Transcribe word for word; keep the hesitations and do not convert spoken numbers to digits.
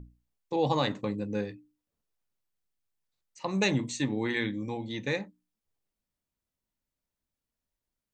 또 하나 더 있는데 삼백육십오 일 눈 오기 대